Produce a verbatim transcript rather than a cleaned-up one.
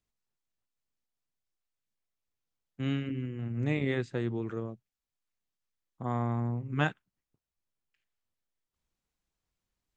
हम्म, नहीं ये सही बोल रहे हो आप। हाँ मैं